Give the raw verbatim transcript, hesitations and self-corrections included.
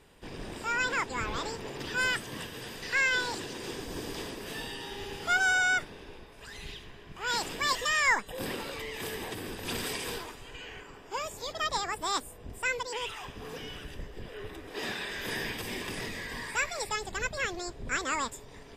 So I hope you are ready. Ha! Hi! Ah! Wait, wait, no! Whose stupid idea was this? Somebody who... Something is going to come up behind me. I know it.